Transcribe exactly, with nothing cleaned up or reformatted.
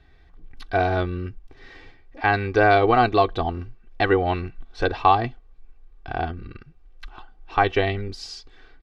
Um, and uh, when I'd logged on, everyone said hi. Um, hi, James.